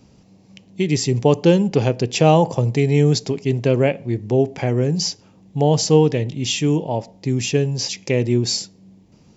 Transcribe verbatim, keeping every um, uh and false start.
It is important to have the child continues to interact with both parents, more so than issue of tuition schedules.